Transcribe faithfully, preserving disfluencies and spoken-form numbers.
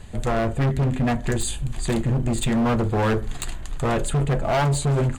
Uh, three pin connectors so you can hook these to your motherboard, but Swiftech also includes